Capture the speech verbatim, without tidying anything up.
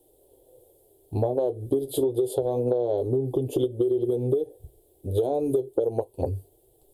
Мага бир жыл жашаганга мүмкүнчүлүк берилгенде жан деп бармакмын.